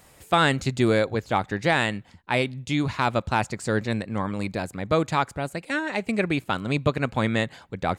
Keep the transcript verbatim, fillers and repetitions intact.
fun to do it with Doctor Jen. I do have a plastic surgeon that normally does my Botox, but I was like, ah, I think it'll be fun. Let me book an appointment with Doctor